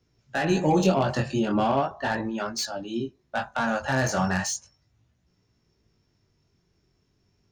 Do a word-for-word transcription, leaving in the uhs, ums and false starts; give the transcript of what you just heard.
ولی اوج عاطفی ما در میانسالی و فراتر از آن است.